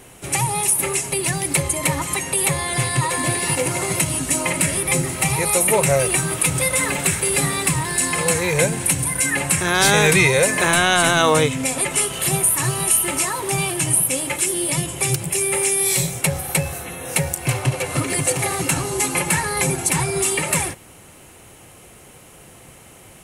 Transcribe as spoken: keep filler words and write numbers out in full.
ये तो वो है, वही है, चेरी है। हाँ वही।